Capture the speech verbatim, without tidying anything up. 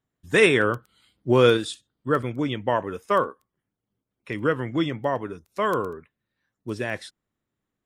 there was Reverend William Barber the third. Okay, Reverend William Barber the third was actually